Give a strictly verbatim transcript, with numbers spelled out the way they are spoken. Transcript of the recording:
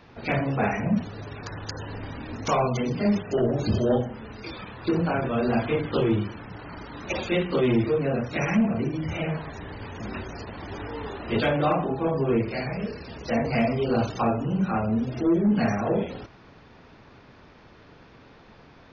căn bản, còn những cái phụ thuộc chúng ta gọi là cái tùy. Cái tùy có nghĩa là cái mà đi theo. Thì trong đó cũng có mười cái, chẳng hạn như là phẫn hận, phú não,